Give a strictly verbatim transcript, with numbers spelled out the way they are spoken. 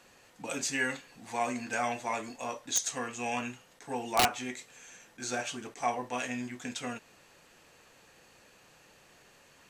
buttons here, volume down, volume up. This turns on Pro Logic. This is actually the power button. You can turn